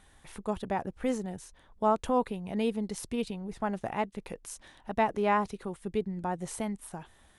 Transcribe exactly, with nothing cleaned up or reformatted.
forgot about the prisoners, while talking and even disputing with one of the advocates about the article forbidden by the censor.